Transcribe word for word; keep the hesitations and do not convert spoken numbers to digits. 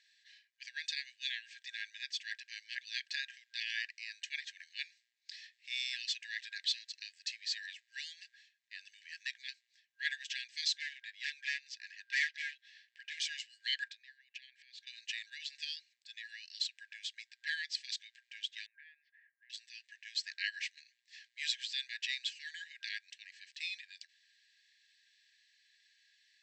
with a runtime of one hour fifty-nine minutes, directed by Michael Apted, who died in twenty twenty-one. He also directed episodes of the T V series Rome and the movie Enigma. Writer was John Fusco, who did Young Guns and Hidalgo. Producers were Robert De Niro, John Fusco, and Jane Rosenthal. De Niro also produced Meet the Parents. Fusco produced Young Guns. Rosenthal produced The Irishman. Music was done by James Horner, who died in twenty fifteen.